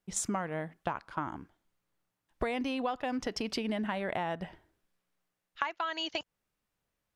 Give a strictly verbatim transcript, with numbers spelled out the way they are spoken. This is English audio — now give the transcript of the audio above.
smarter dot com. Brandy, welcome to Teaching in Higher Ed. Hi, Bonnie. Thank